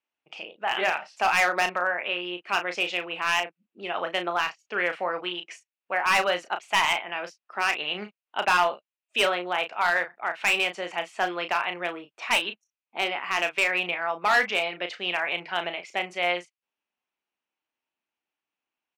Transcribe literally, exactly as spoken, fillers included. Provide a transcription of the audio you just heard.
them. Yes. So I remember a conversation we had, you know, within the last three or four weeks where I was upset and I was crying about feeling like our, our finances had suddenly gotten really tight and it had a very narrow margin between our income and expenses.